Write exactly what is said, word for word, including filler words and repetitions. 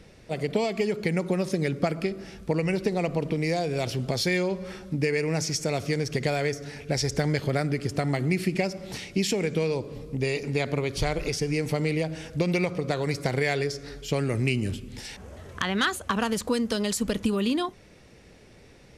Para que todos aquellos que no conocen el parque por lo menos tengan la oportunidad de darse un paseo, de ver unas instalaciones que cada vez las están mejorando y que están magníficas, y sobre todo de, de aprovechar ese día en familia donde los protagonistas reales son los niños. Además, ¿habrá descuento en el Super Tibolino?